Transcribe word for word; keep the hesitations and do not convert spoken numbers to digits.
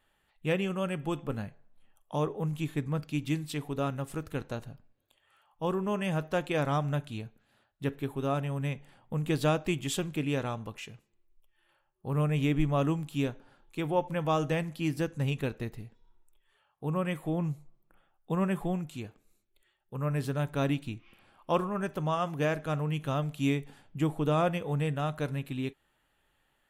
یعنی انہوں نے بت بنائے اور ان کی خدمت کی جن سے خدا نفرت کرتا تھا، اور انہوں نے حتیٰ کہ آرام نہ کیا جبکہ خدا نے انہیں ان کے ذاتی جسم کے لیے آرام بخشا۔ انہوں نے یہ بھی معلوم کیا کہ وہ اپنے والدین کی عزت نہیں کرتے تھے۔ انہوں نے خون انہوں نے خون کیا، انہوں نے زنا کاری کی، اور انہوں نے تمام غیر قانونی کام کیے جو خدا نے انہیں نہ کرنے کے لیے